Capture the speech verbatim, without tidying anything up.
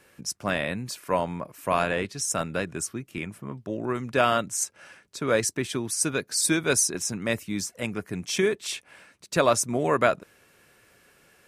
It's planned from Friday to Sunday this weekend, from a ballroom dance to a special civic service at St Matthew's Anglican Church. To tell us more about